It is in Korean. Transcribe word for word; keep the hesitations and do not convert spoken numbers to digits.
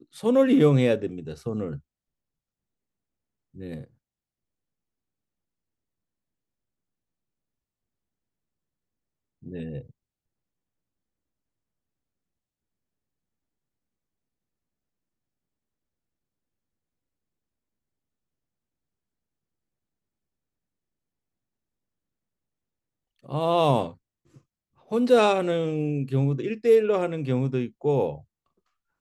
손을 이용해야 됩니다. 손을. 네. 네. 아, 혼자 하는 경우도 일대일로 하는 경우도 있고